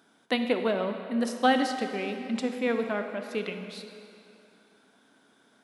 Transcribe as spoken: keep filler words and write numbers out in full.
think it will, in the slightest degree, interfere with our proceedings.